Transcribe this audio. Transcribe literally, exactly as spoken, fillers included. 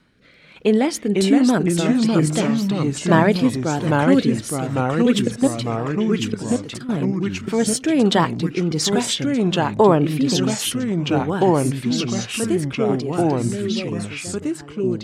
In less than In two less months than after, two his, months after his death, married his brother Claudius, which was not which was at the time for a strange act of indiscretion or unfeelingness, or worse. For this Claudius